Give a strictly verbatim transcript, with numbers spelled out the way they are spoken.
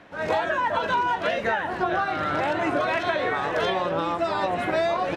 There you go.